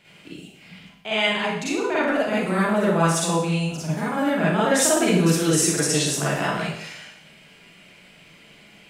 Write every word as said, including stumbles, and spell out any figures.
And I do remember that my grandmother once told me, it was my grandmother, my mother, somebody who was really superstitious in my family,